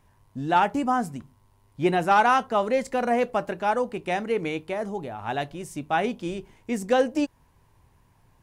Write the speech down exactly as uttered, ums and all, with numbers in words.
लाठीभांज दी। ये नजारा कवरेज कर रहे पत्रकारों के कैमरे में कैद हो गया। हालांकि सिपाही की इस गलती